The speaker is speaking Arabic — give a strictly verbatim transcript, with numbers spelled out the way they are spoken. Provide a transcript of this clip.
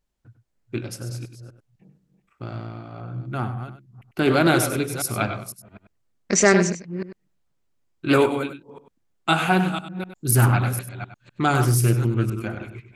في الأساس. فنعم. طيب أنا أسألك سؤال. اسألني. لو أحد زعلك ماذا سيكون رد فعلك؟